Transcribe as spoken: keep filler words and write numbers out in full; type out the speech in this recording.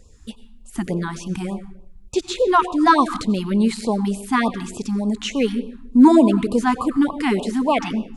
said the nightingale. "Did you not laugh at me when you saw me sadly sitting on the tree, mourning because I could not go to the wedding?"